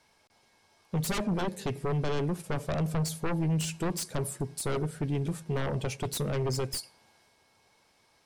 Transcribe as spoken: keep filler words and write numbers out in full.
Im Zweiten Weltkrieg wurden bei der Luftwaffe anfangs vorwiegend Sturzkampfflugzeuge für die luftnahe Unterstützung eingesetzt.